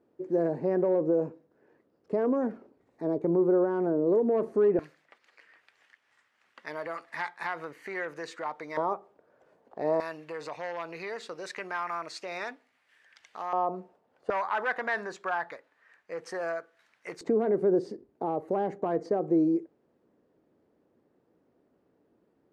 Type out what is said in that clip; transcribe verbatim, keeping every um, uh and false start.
the handle of the camera, and I can move it around in a little more freedom. And I don't ha have a fear of this dropping out. And there's a hole under here, so this can mount on a stand. Um, so I recommend this bracket. It's a it's two hundred for the uh, flash by itself. The